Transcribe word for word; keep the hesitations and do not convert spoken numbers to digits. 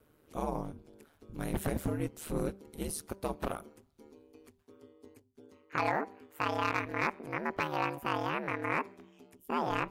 Oh, my favorite food is ketoprak. Halo, saya Rahmat. Nama panggilan saya Mamat. Saya